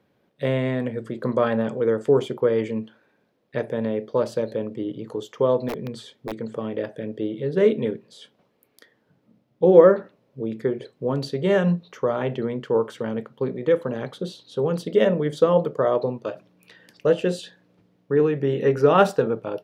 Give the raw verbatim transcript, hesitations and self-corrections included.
And if we combine that with our force equation, F N A plus F N B equals twelve newtons, we can find F N B is eight newtons. Or we could once again try doing torques around a completely different axis. So once again, we've solved the problem, but let's just really be exhaustive about